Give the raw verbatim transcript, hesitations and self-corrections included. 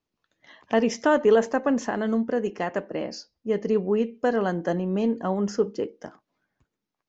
Aristòtil està pensant en un predicat après i atribuït per a l'enteniment a un subjecte.